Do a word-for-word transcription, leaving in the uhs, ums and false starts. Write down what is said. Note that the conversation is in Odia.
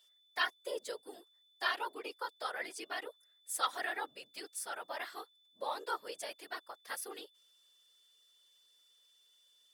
ତାତି ଯୋଗୁଁ ତାରଗୁଡ଼ିକ ତରଳି ଯିବାରୁ ସହରର ବିଦ୍ୟୁତ୍ ସରବରାହ ବନ୍ଦ ହୋଇଯାଇଥିବା କଥା ଶୁଣି